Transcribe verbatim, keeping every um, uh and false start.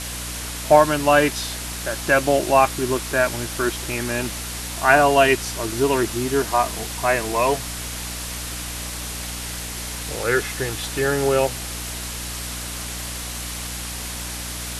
Harman lights, that deadbolt lock we looked at when we first came in. Aisle lights, auxiliary heater, hot, high and low. Little Airstream steering wheel.